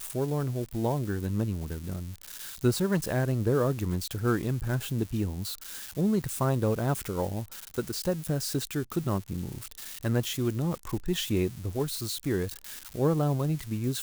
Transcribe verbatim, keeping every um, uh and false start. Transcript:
forlorn hope longer than many would have done, the servants adding their arguments to her impassioned appeals, only to find out after all that the steadfast sister could not be moved, and that she would not propitiate the horse's spirit, or allow money to be used